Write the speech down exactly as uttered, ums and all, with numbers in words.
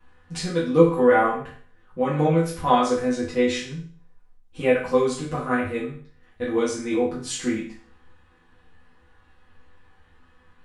timid look around, one moment's pause of hesitation. He had closed it behind him and was in the open street.